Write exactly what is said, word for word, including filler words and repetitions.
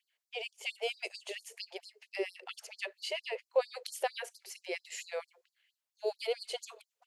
Gerektirdiğim bir ücreti de gidip, eee, artmayacak bir şeye de koymak istemez kimse diye düşünüyorum. Bu benim için çok